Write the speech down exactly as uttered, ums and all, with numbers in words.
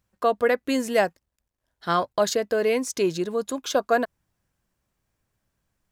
कपडे पिंजल्यात. हांव अशे तरेन स्टेजीर वचूंक शकना.